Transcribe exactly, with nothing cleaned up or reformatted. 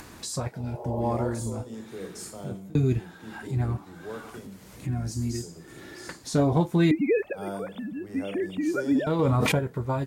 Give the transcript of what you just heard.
cycle out the water and the, the food, you know, you know, as needed. So hopefully, uh, we have been training. Oh, and I'll try to provide